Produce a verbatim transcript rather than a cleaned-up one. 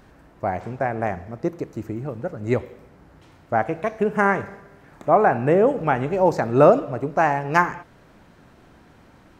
và chúng ta làm nó tiết kiệm chi phí hơn rất là nhiều. Và cái cách thứ hai đó là nếu mà những cái ô sàn lớn mà chúng ta ngại